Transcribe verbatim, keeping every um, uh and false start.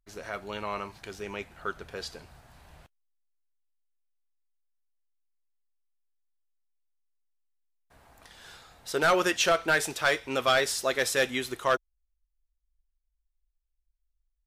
that have lint on them because they might hurt the piston. So now with it chucked nice and tight in the vise, like I said, use the card